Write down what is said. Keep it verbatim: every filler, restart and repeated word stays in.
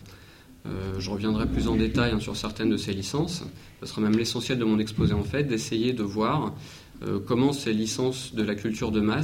Euh, je reviendrai plus en détail hein, sur certaines de ces licences. Ce sera même l'essentiel de mon exposé en fait, d'essayer de voir euh, comment ces licences de la culture de masse